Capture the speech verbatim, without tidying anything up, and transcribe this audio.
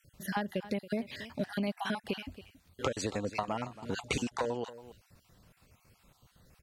इजहार करते हुए उन्होंने कहा कि President Obama, the people